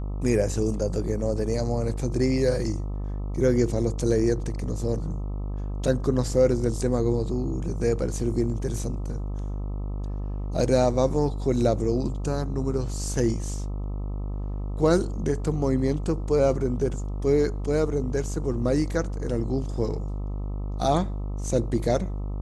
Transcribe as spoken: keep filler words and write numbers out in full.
Mira, ese es un dato que no teníamos en esta trivia y creo que para los televidentes que no son tan conocedores del tema como tú, les debe parecer bien interesante. Ahora vamos con la pregunta número seis. ¿Cuál de estos movimientos puede, aprender, puede, puede aprenderse por Magikarp en algún juego? A. Salpicar.